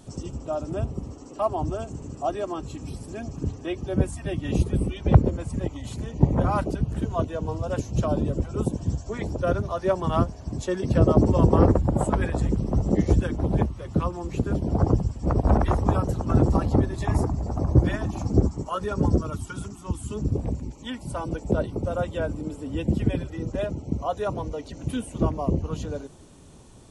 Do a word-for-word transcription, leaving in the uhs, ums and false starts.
iktidarının tamamı Adıyaman çiftçisinin beklemesiyle geçti, suyu beklemesiyle geçti ve artık tüm Adıyamanlara şu çağrı yapıyoruz. Bu iktidarın Adıyaman'a çelik yana bulama su verecek gücü de kudreti de kalmamıştır. Biz bu yatırımları takip edeceğiz ve Adıyamanlara sözümüz olsun. İlk sandıkta iktidara geldiğimizde yetki verildiğinde Adıyaman'daki bütün sulama projeleri